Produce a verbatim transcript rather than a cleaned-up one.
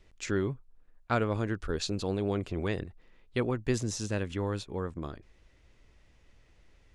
True, out of a hundred persons, only one can win. Yet what business is that of yours or of mine?